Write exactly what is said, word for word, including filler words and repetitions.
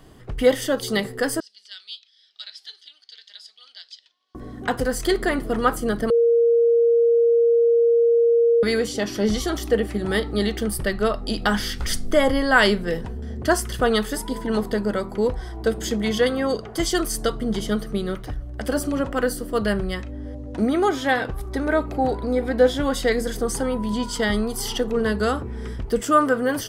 Pierwszy odcinek Kasa z widzami oraz ten film, który teraz oglądacie. A teraz kilka informacji na temat... Pojawiły się sześćdziesiąt cztery filmy, nie licząc tego, i aż cztery live'y. Czas trwania wszystkich filmów tego roku to w przybliżeniu tysiąc sto pięćdziesiąt minut. A teraz może parę słów ode mnie. Mimo że w tym roku nie wydarzyło się, jak zresztą sami widzicie, nic szczególnego, to czułam wewnętrzną